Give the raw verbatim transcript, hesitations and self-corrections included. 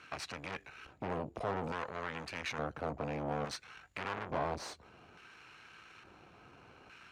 Has to get, you know, part of their orientation of our company was get on the bus,